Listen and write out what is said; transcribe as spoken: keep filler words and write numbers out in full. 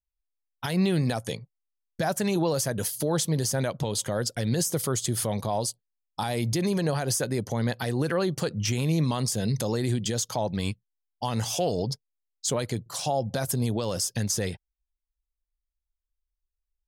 I knew nothing. Bethany Willis had to force me to send out postcards. I missed the first two phone calls. I didn't even know how to set the appointment. I literally put Janie Munson, the lady who just called me, on hold so I could call Bethany Willis and say,